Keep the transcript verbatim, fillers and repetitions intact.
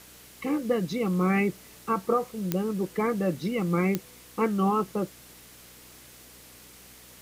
cada dia mais, aprofundando cada dia mais a nossa